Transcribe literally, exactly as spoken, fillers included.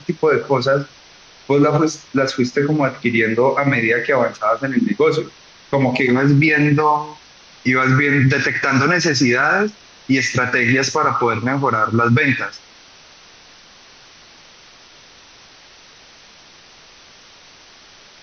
tipo de cosas, vos la, pues, las fuiste como adquiriendo a medida que avanzabas en el negocio, como que ibas viendo, ibas viendo, detectando necesidades y estrategias para poder mejorar las ventas.